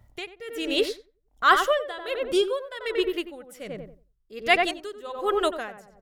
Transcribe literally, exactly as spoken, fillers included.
প্রত্যেকটা জিনিস আসল দামের দ্বিগুণ দামে বিক্রি করছেন। এটা কিন্তু জঘন্য কাজ।